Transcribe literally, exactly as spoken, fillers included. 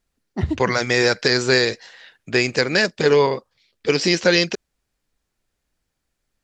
por la inmediatez de, de Internet, pero, pero sí estaría